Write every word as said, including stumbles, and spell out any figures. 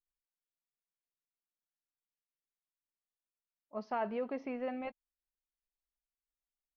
और शादियों के सीजन में